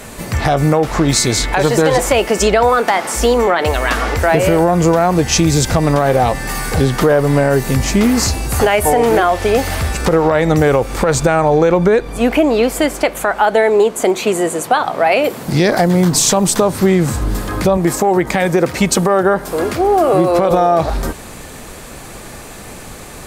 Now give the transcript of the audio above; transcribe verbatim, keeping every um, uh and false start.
have no creases. I was just going to say, because you don't want that seam running around, right? If it runs around, the cheese is coming right out. Just grab American cheese. It's nice and melty. Just put it right in the middle. Press down a little bit. You can use this tip for other meats and cheeses as well, right? Yeah, I mean, some stuff we've done before. We kind of did a pizza burger. Ooh. We put uh,